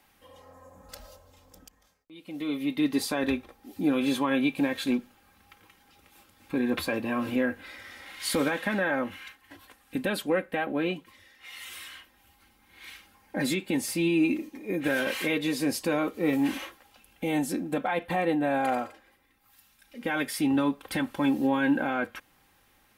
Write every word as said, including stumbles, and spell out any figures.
You can do, if you do decide to, you know, you just want to, you can actually put it upside down here. So that kind of, it does work that way. As you can see, the edges and stuff, and and the iPad and the Galaxy Note ten point one uh,